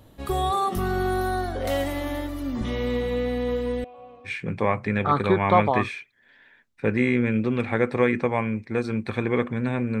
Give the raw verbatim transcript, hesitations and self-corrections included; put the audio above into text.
مش انتوا قعدتين قبل كده اكيد وما طبعا. عملتش. فدي من ضمن الحاجات رأيي طبعا لازم تخلي بالك منها، ان